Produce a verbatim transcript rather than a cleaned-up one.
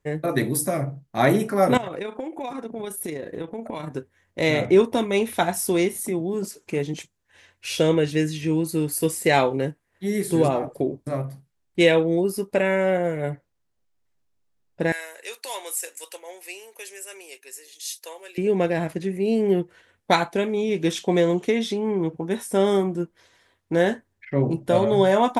É. para degustar. Aí, claro, Não, eu concordo com você, eu concordo. É, ah, eu também faço esse uso, que a gente chama às vezes de uso social, né, isso, do exato, álcool, exato. que é um uso para para eu tomo, se- vou tomar um vinho com as minhas amigas, a gente toma ali uma garrafa de vinho, quatro amigas comendo um queijinho, conversando, né? Show. Então não Aham. é uma